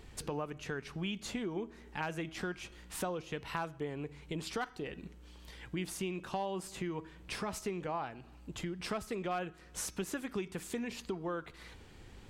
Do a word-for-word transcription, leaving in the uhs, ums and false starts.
Beloved church, we too, as a church fellowship, have been instructed. We've seen calls to trust in God, to trust in God specifically to finish the work